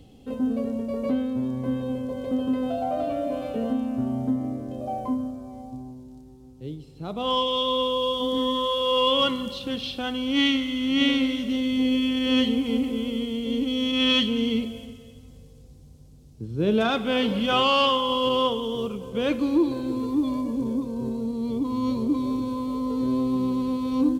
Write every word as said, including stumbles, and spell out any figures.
ای زبان چه شنیدی ز لب یار بگو